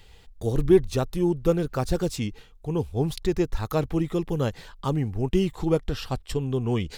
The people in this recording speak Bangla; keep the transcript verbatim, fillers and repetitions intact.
করবেট জাতীয় উদ্যানের কাছাকাছি কোনও হোমস্টেতে থাকার পরিকল্পনায় আমি মোটেই খুব একটা স্বাচ্ছন্দ্য নই।